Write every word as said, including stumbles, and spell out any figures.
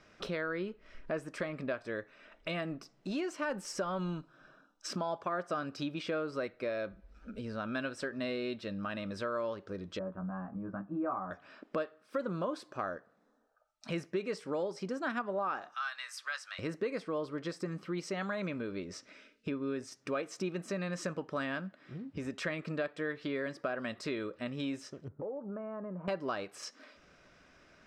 Carey as the train conductor, and he has had some small parts on T V shows, like uh, he's on Men of a Certain Age and My Name is Earl. He played a judge on that, and he was on E R. But for the most part, his biggest roles, he does not have a lot on his resume. His biggest roles were just in three Sam Raimi movies. He was Dwight Stevenson in A Simple Plan. Mm-hmm. He's a train conductor here in Spider-Man two, and he's Old Man in Headlights.